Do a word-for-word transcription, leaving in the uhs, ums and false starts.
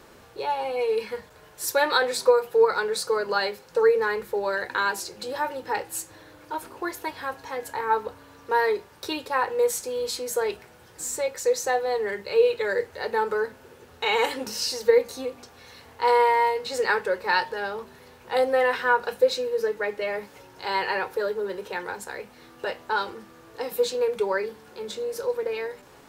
Yay! Swim underscore four underscore life three nine four asked, do you have any pets? Of course I have pets. I have my kitty cat Misty. She's like six or seven or eight or a number, and she's very cute. And she's an outdoor cat though. And then I have a fishy who's like right there, and I don't feel like moving the camera, sorry. But um, I have a fishy named Dory, and she's over there.